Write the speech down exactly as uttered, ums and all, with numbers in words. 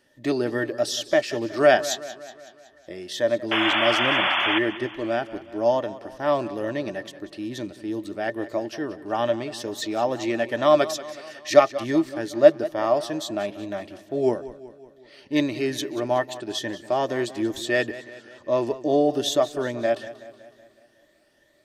delivered a special address. A Senegalese Muslim and career diplomat with broad and profound learning and expertise in the fields of agriculture, agronomy, sociology, and economics, Jacques Diouf has led the F A O since nineteen ninety-four. In his remarks to the Synod Fathers, Diouf said, "Of all the suffering that